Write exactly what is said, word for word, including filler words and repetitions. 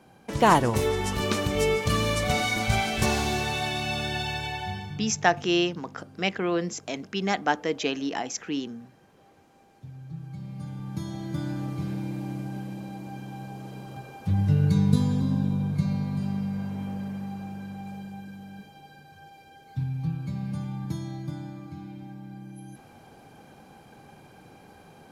Caro. Bistake, mac- macarons and peanut butter jelly ice cream.